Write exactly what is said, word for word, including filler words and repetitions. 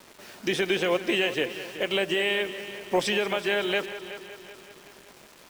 દિવસે દિવસે વધતી જાય છે. એટલે જે પ્રોસિજરમાં જે લેફ્ટ